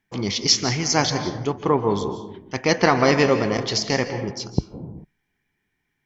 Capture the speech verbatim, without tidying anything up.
Rovněž i snahy zařadit do provozu také tramvaje vyrobené v České republice.